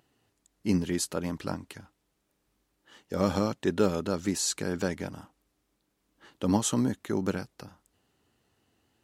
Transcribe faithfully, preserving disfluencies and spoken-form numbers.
inristad i en planka. Jag har hört de döda viska i väggarna. De har så mycket att berätta.